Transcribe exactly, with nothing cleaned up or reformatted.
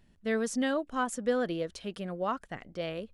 There was no possibility of taking a walk that day,